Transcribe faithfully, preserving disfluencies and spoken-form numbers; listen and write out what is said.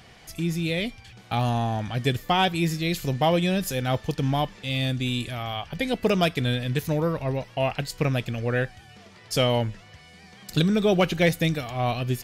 It's easy A. Um, I did five easy J's for the Baba units, and I'll put them up in the. Uh, I think I'll put them like in a, in a different order, or, or I just put them like in order. So let me know what you guys think uh, of these